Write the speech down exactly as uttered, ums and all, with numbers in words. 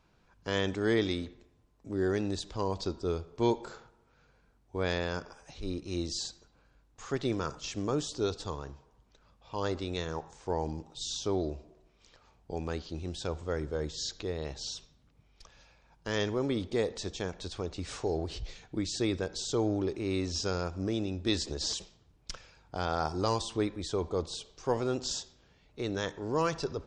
And really, we're in this part of the book where he is pretty much, most of the time, hiding out from Saul, or making himself very, very scarce. And when we get to chapter twenty-four, we, we see that Saul is uh, meaning business. Uh, last week we saw God's providence in that right at the